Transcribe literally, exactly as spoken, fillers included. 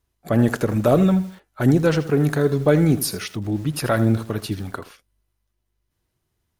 По некоторым данным, они даже проникают в больницы, чтобы убить раненых противников.